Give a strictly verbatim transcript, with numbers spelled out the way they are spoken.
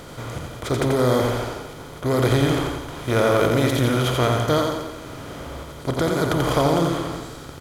Så du er, du er det hele. Jeg er mest i det, tror jeg. Ja. Hvordan er du havnet